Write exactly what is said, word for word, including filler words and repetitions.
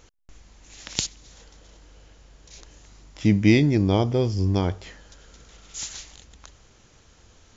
тебе не надо знать